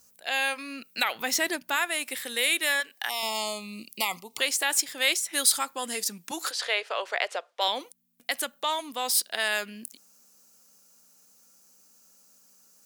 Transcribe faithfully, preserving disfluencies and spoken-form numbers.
Um, nou, wij zijn een paar weken geleden um, naar een boekpresentatie geweest. Wil Schakman heeft een boek geschreven over Etta Palm. Etta Palm was... Um,